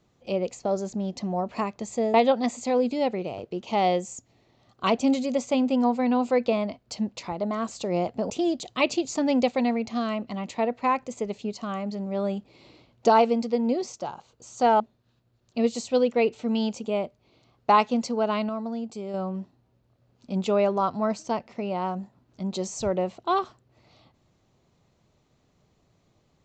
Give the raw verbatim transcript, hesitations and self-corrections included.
It exposes me to more practices I don't necessarily do every day because I tend to do the same thing over and over again to try to master it. But teach, I teach something different every time, and I try to practice it a few times and really dive into the new stuff. So it was just really great for me to get back into what I normally do, enjoy a lot more Sat Kriya, and just sort of, oh,